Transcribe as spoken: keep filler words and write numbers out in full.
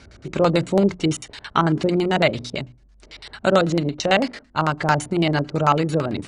pro defunctis Antonina Rehije. Rođen je Čeh, a kasnije naturalizovani